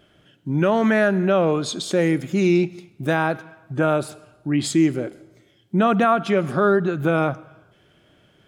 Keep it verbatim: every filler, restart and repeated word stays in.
No man knows save he that doth receive it. No doubt you have heard the